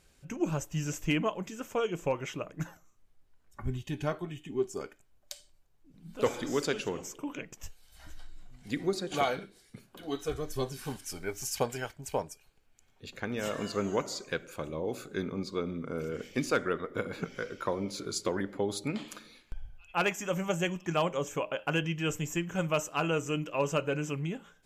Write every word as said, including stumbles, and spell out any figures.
Du hast dieses Thema und diese Folge vorgeschlagen. Aber nicht den Tag und nicht die Uhrzeit. Das Doch, die Uhrzeit schon. Das ist korrekt. Die Uhrzeit schon? Nein, die Uhrzeit war zwanzig fünfzehn, jetzt ist zwanzig achtundzwanzig. Ich kann ja unseren WhatsApp-Verlauf in unserem äh, Instagram-Account äh, Story posten. Alex sieht auf jeden Fall sehr gut gelaunt aus für alle, die, die das nicht sehen können, was alle sind, außer Dennis und mir.